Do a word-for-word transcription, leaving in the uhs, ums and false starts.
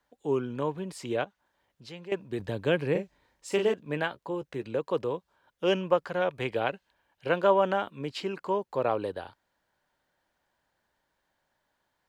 ᱩᱞ-ᱱᱚᱵᱷᱮᱱᱥᱤᱭᱟ ᱡᱮᱜᱮᱫ ᱵᱤᱨᱫᱟᱹᱜᱟᱲ ᱨᱮ ᱥᱮᱞᱮᱫ ᱢᱮᱱᱟᱜ ᱠᱚ ᱛᱤᱨᱞᱟᱹ ᱠᱚᱫᱚ ᱟᱹᱱ ᱵᱟᱠᱷᱨᱟ ᱵᱷᱮᱜᱟᱨ ᱨᱟᱸᱜᱟᱣᱟᱱᱟᱜ ᱢᱤᱪᱷᱤᱞ ᱠᱚ ᱠᱚᱨᱟᱣ ᱞᱮᱫᱟ ᱾